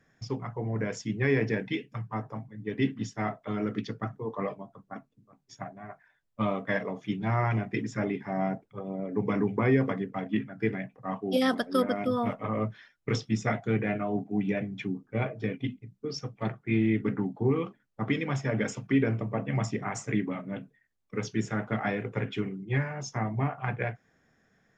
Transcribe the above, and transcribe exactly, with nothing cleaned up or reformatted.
langsung akomodasinya ya jadi tempat tempat jadi bisa uh, lebih cepat tuh kalau mau tempat tempat di sana uh, kayak Lovina nanti bisa lihat uh, lumba-lumba ya pagi-pagi nanti naik perahu. Iya betul betul. Uh, uh, terus bisa ke Danau Buyan juga jadi itu seperti Bedugul tapi ini masih agak sepi dan tempatnya masih asri banget. Terus bisa ke air terjunnya sama ada